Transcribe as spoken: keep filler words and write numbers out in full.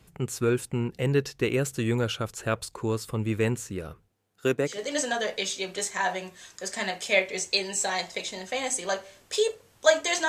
achten zwölften endet der erste Jüngerschaftsherbstkurs von Vivencia. Rebecca. I think there's another issue of just having those kind of characters in science fiction and fantasy. Like, people, like there's not